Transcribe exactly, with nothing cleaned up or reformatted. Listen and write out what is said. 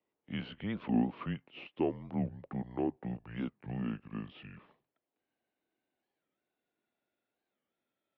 Es geht für fit stammrum, do not to be too aggressive.